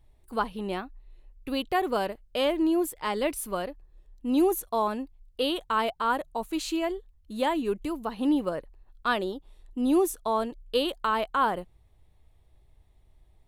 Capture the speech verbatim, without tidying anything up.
वाहिन्या, ट्विटरवर air news ॲलर्ट्सवर, news on AIR official या यूट्यूब वाहिनीवर आणि न्यूज ऑन एआयआर.